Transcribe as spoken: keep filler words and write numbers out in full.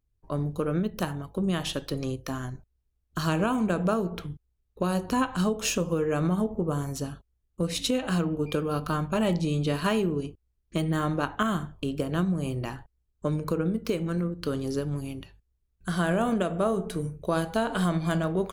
omu kilomita makumi ashatu n'etaano. Aha roundabout kwata aho kushohoreramu aho kubanza oshike aha ruguuto rwa Kampala-Jinja highway enamba A igana mwenda omu kilomita emwe n'obutonyeze mwenda. Aha roundabout kwata aha muhana gwo